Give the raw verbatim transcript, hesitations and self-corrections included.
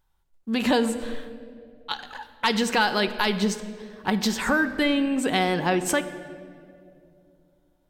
because I, I just got like I just I just heard things and I was like